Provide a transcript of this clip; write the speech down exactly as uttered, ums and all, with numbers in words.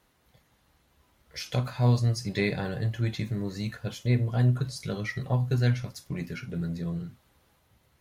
Stockhausens Idee einer intuitiven Musik hat neben rein künstlerischen auch gesellschaftspolitische Dimensionen.